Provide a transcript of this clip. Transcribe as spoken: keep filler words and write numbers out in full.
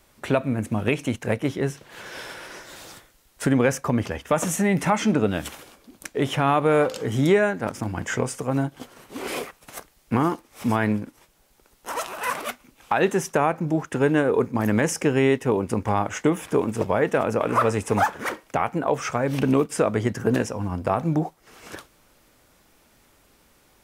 klappen, wenn es mal richtig dreckig ist. Zu dem Rest komme ich gleich. Was ist in den Taschen drin? Ich habe hier, da ist noch mein Schloss drin, na, mein altes Datenbuch drin und meine Messgeräte und so ein paar Stifte und so weiter. Also alles, was ich zum Datenaufschreiben benutze. Aber hier drin ist auch noch ein Datenbuch.